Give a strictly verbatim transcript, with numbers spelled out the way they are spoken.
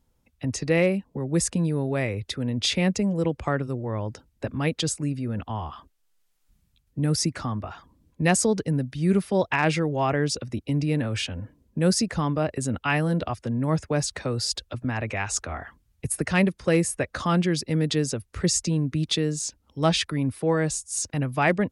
And today, we're whisking you away to an enchanting little part of the world that might just leave you in awe. Nosy Khamba. Nestled in the beautiful azure waters of the Indian Ocean, Nosy Khamba is an island off the northwest coast of Madagascar. It's the kind of place that conjures images of pristine beaches, lush green forests, and a vibrant